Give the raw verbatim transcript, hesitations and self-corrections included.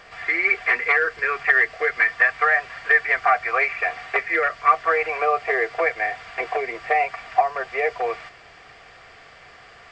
Sea and air military equipment that threatens civilian population. If you are operating military equipment, including tanks, armored vehicles,